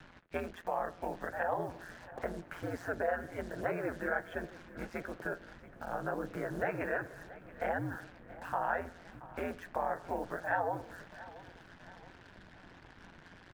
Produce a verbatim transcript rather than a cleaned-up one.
h bar over L, and P sub n in the negative direction is equal to, uh, that would be a negative n pi h bar over L